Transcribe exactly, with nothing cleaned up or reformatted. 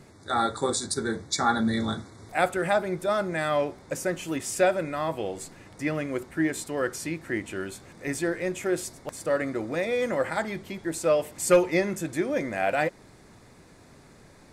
uh, closer to the China mainland. After having done now essentially seven novels dealing with prehistoric sea creatures, is your interest starting to wane, or how do you keep yourself so into doing that? I